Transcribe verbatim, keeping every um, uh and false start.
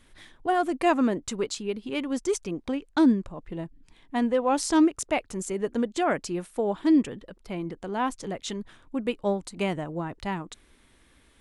Well, the government to which he adhered was distinctly unpopular, and there was some expectancy that the majority of four hundred obtained at the last election would be altogether wiped out.